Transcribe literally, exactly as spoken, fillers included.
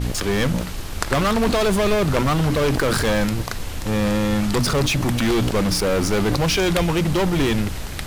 עוצרים. גם לנו מותר לבלות, גם לנו מותר להתקרחן. לא צריך להיות שיפוטיות בנושא הזה, וכמו שגם ריק דובלין